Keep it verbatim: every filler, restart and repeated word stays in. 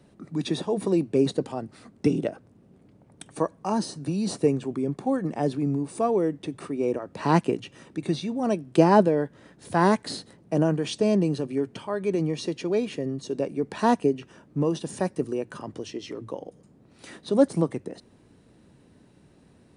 which is hopefully based upon data. For us, these things will be important as we move forward to create our package, because you want to gather facts and understandings of your target and your situation so that your package most effectively accomplishes your goal. So let's look at this.